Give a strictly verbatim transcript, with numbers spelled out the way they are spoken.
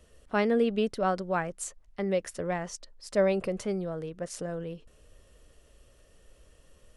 Finally beat well the whites and mix the rest, stirring continually but slowly.